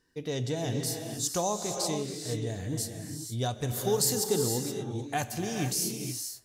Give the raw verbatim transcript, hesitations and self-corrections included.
agents, stock exchange agents या फिर forces के लोग, एथलीट्स